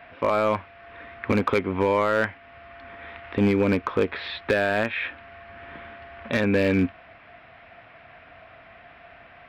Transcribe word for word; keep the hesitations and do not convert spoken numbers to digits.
file. You want to click var, then you want to click stash, and then